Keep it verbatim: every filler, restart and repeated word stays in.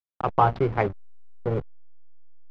Apache Hybrid